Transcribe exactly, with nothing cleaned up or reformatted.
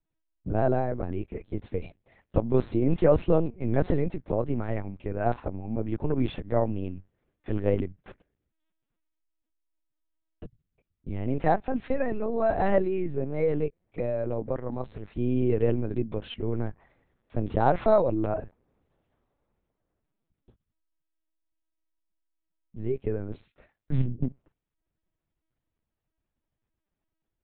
لا لا عيب عليك، اكيد فاهم. طب بصي، انتي اصلا الناس اللي انتي بتقعدي معاهم كده افهم هما بيكونوا بيشجعوا مين في الغالب؟ يعني انت عارفه الفرق اللي هو اهلي زمالك، آه، لو بره مصر في ريال مدريد برشلونة، فانت عارفه ولا؟ ليه كده بس؟